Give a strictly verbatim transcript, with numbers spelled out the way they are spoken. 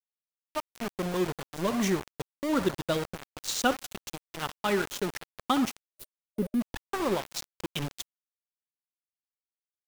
the motive of luxury before the development of a substitute in a higher social conscience would be paralyzing to industry.